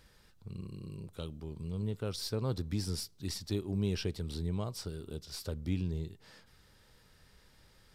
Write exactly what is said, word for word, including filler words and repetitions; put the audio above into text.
как бы, но мне кажется, все равно это бизнес, если ты умеешь этим заниматься, это стабильный.